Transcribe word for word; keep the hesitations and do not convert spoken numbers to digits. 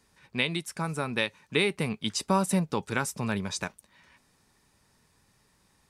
年率換算で ゼロてんいちパーセント プラスとなりました。